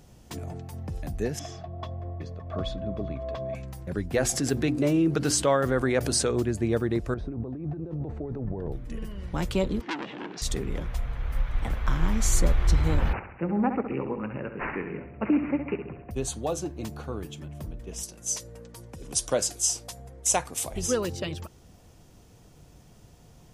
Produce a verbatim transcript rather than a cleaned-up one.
You know, and this is the person who believed in me. Every guest is a big name, but the star of every episode is the everyday person who believed in them before the world did. Why can't you have him in the studio? And I said to him, there will never be a woman head of the studio. What are you thinking? This wasn't encouragement from a distance. It was presence. Sacrifice. He really changed my